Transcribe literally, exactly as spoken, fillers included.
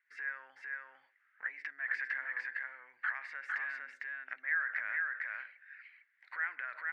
Brazil, Brazil, raised in Mexico, Mexico, processed, processed in, in America, America, ground up, ground